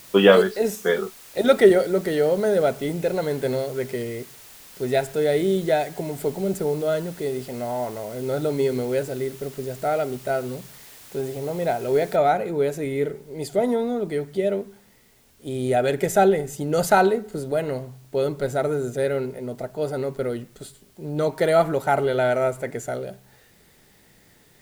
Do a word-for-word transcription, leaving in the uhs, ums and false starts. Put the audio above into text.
tú ya ves es, ese pedo. Es lo que yo, lo que yo me debatí internamente, ¿no? De que pues ya estoy ahí, ya como fue como en segundo año que dije, no, no, no es lo mío, me voy a salir, pero pues ya estaba a la mitad, ¿no? Entonces dije, no, mira, lo voy a acabar y voy a seguir mis sueños, ¿no? Lo que yo quiero y a ver qué sale. Si no sale, pues bueno, puedo empezar desde cero en, en otra cosa, ¿no? Pero pues no creo aflojarle, la verdad, hasta que salga.